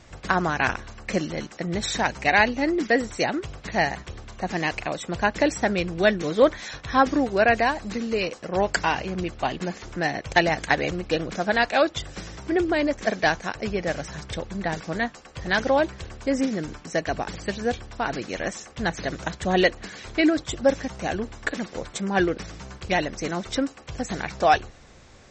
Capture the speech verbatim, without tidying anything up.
አማራ ክልል እንሻገራለን። በዚያም ከተፈናቃዮች መካከል ሰሜን ወሎ ዞን ሀብሩ ወረዳ ድሌ ሮቃ የሚባል መጠለያ ጣቢያ የሚገኙ ተፈናቃዮች ምንም አይነት እርዳታ እየደረሳቸው እንዳልሆነ ተናግረዋል። የዚህንም ዘገባ ዝርዝር በአብይ ርዕስ እናስደምጣችኋለን። ሌሎች በርከት ያሉ ቅንብሮችም አሉን። የዓለም ዜናዎችም ተሰናድተዋል።